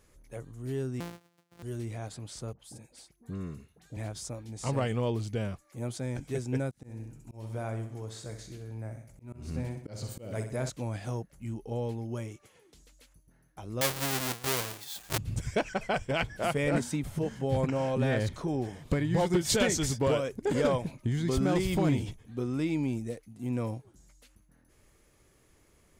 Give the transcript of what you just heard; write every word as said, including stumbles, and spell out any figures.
that really, really have some substance mm. and have something to say. I'm writing all this down. You know what I'm saying? There's nothing more valuable or sexier than that. You know what I'm mm. saying? That's a fact. Like, that's going to help you all the way. I love hearing your voice. Fantasy football and all yeah. that's cool. But it usually stinks, but, but yo, it usually believe smells funny. me, believe me that, you know,